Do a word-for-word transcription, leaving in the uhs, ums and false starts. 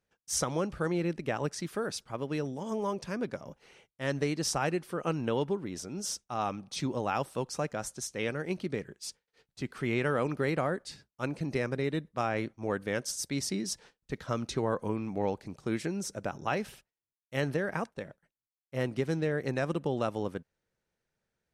someone permeated the galaxy first, probably a long, long time ago. And they decided for unknowable reasons um, to allow folks like us to stay in our incubators, to create our own great art, uncontaminated by more advanced species, to come to our own moral conclusions about life. And they're out there. And given their inevitable level of